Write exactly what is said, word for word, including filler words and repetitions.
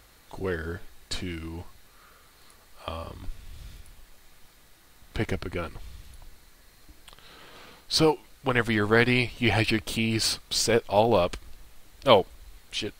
where to um, pick up a gun. So whenever you're ready, you have your keys set all up. Oh, shit.